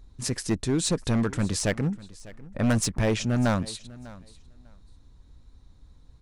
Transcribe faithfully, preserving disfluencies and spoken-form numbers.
sixty-two, September twenty-second, emancipation announced.